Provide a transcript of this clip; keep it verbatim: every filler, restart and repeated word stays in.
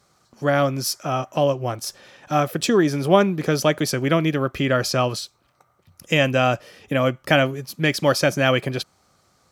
rounds uh, all at once uh, for two reasons. One, because like we said, we don't need to repeat ourselves. And, uh, you know, it kind of it makes more sense now. We can just